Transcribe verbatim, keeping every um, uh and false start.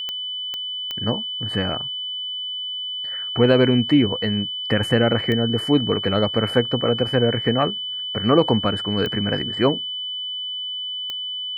¿no? O sea, puede haber un tío en tercera regional de fútbol que lo haga perfecto para tercera regional, pero no lo compares con uno de primera división.